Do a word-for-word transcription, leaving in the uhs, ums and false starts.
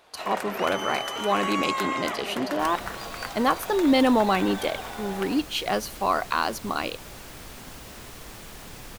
top of whatever I want to be making in addition to that. And that's the minimum I need to reach as far as my